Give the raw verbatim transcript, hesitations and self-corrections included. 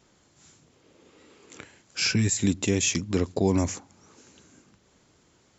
шесть летящих драконов